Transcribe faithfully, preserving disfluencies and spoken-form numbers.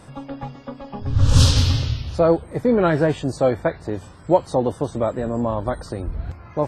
So, if immunisation's so effective, what's all the fuss about the M M R vaccine? Well,